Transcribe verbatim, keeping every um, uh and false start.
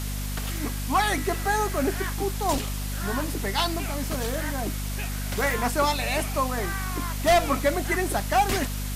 Güey, ¿qué pedo con este puto? No me estoy pegando, cabeza de verga. Güey, no se vale esto, güey. ¿Qué? ¿Por qué me quieren sacar, güey?